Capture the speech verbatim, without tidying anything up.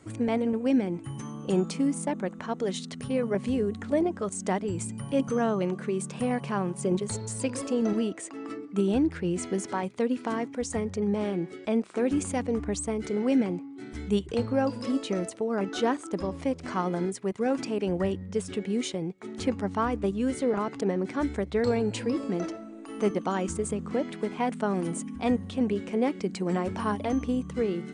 men and women. In two separate published peer-reviewed clinical studies, I G R O increased hair counts in just sixteen weeks. The increase was by thirty-five percent in men and thirty-seven percent in women. The I G R O features four adjustable fit columns with rotating weight distribution to provide the user optimum comfort during treatment. The device is equipped with headphones and can be connected to an iPod M P three.